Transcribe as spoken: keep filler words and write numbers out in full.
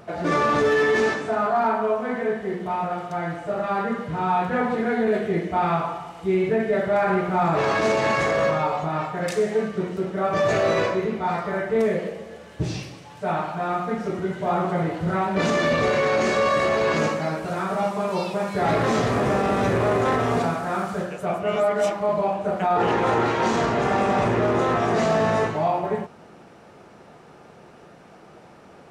Sarah no make parang kai Sarah yukha jauh sila yuk pa kita jaga nikah pa kerja pun sukram jadi pa kerja saat nanti sebelum paru kali kerang terang ramah umpan jari saat nanti sebelum ramah bom setar